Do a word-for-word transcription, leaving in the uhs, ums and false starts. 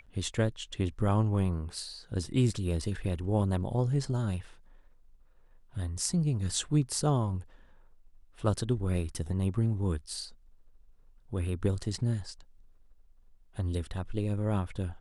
He stretched his brown wings as easily as if he had worn them all his life, and singing a sweet song, fluttered away to the neighbouring woods, where he built his nest, and lived happily ever after.